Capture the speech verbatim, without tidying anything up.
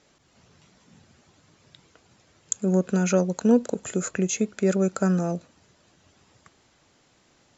вот нажала кнопку включить первый канал